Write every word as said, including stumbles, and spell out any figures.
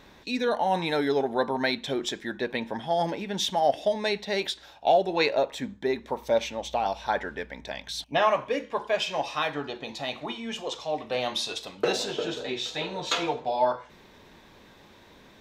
either on, you know, your little Rubbermaid totes if you're dipping from home, even small homemade tanks, all the way up to big professional style hydro dipping tanks. Now in a big professional hydro dipping tank, we use what's called a dam system. This is just a stainless steel bar.